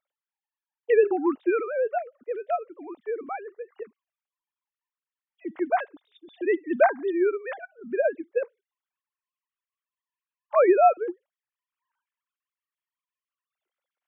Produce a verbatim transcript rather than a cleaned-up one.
Evet umursuyorum, evet artık, evet artık umursuyorum maalesef ki. Çünkü ben sürekli ben veriyorum ya, birazcık da. Hayır abi.